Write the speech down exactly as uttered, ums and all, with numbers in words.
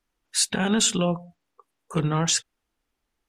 Stanislaw Konarski